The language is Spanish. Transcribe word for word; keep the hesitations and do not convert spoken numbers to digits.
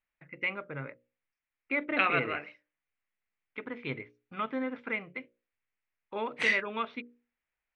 las que tengo, pero a ver. ¿Qué A ver, prefieres? dale. ¿Qué prefieres? ¿No tener frente o tener un hocico?